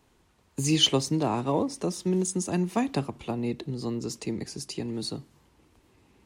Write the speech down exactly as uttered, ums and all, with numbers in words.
Sie schlossen daraus, dass mindestens ein weiterer Planet im Sonnensystem existieren müsse.